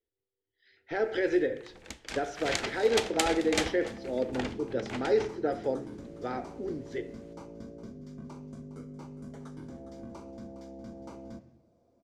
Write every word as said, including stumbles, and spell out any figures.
Herr Präsident, das war keine Frage der Geschäftsordnung und das meiste davon war Unsinn.